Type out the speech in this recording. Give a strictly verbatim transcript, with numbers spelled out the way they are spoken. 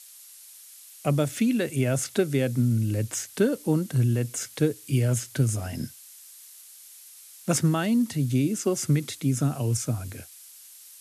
Aber viele Erste werden Letzte und Letzte Erste sein. Was meint Jesus mit dieser Aussage?